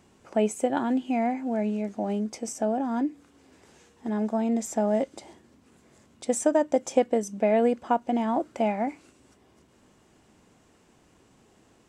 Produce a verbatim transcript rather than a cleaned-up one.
place it on here where you're going to sew it on, and I'm going to sew it just so that the tip is barely popping out there.